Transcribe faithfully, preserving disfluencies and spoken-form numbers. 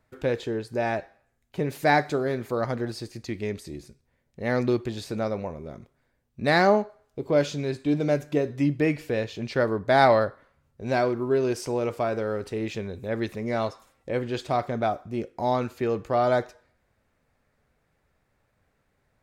pitchers that can factor in for a one hundred sixty-two game season. And Aaron Loup is just another one of them. Now, the question is, do the Mets get the big fish in Trevor Bauer? And that would really solidify their rotation and everything else. If we're just talking about the on-field product,